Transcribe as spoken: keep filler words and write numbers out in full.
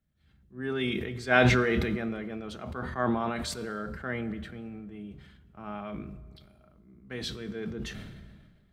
really exaggerate, again, the, again those upper harmonics that are occurring between the, um, basically the, the two